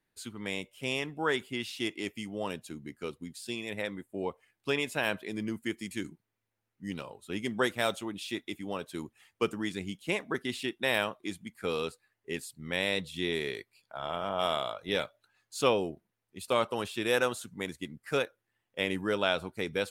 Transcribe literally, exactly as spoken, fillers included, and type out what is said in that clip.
Superman can break his shit if he wanted to, because we've seen it happen before plenty of times in the New fifty-two. You know, so he can break Hal Jordan shit if he wanted to. But the reason he can't break his shit now is because it's magic. Ah, yeah. So he started throwing shit at him. Superman is getting cut. And he realized, okay, best